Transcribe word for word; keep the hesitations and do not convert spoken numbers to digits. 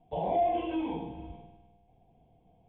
All the new